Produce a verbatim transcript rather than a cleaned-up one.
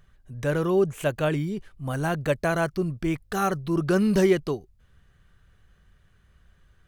दररोज सकाळी मला गटारातून बेकार दुर्गंध येतो.